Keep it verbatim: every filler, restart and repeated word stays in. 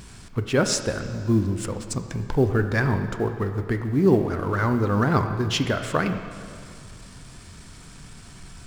But just then, Lulu felt something pull her down toward where the big wheel went around and around, and she got frightened.